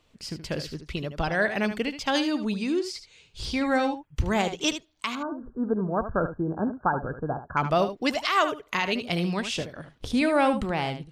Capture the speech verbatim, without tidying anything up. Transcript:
some toast with peanut butter. And I'm going to tell you, we used Hero bread. It adds even more protein and fiber to that combo without adding any more sugar. Hero bread.